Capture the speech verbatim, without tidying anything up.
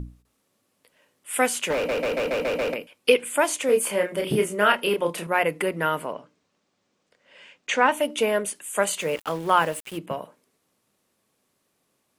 Frustrate. It frustrates him that he is not able to write a good novel. Traffic jams frustrate a lot of people.